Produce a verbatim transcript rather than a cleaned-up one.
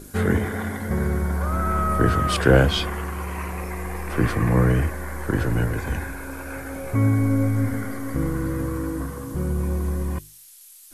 Free. Free from stress. Free from worry. Free from everything.